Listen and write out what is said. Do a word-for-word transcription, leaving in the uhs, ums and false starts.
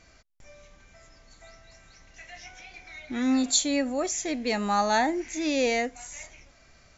ничего себе молодец